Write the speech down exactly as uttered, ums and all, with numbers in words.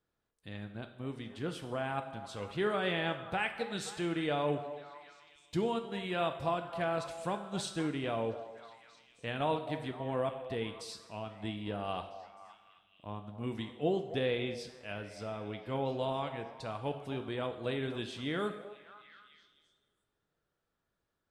And that movie just wrapped, and so here I am back in the studio doing the uh, podcast from the studio, and I'll give you more updates on the uh, on the movie Old Days as uh, we go along. It uh, hopefully will be out later this year.